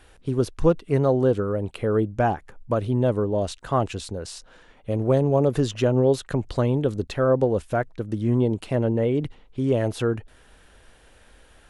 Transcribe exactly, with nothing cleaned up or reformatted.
He was put in a litter and carried back, but he never lost consciousness. And when one of his generals complained of the terrible effect of the Union cannonade, he answered,